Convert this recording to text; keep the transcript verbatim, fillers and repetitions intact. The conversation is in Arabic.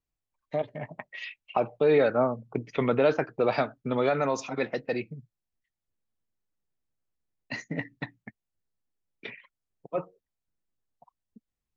حرفيا اه كنت في المدرسه، كنت بحب كنا بغني انا واصحابي الحته دي. بس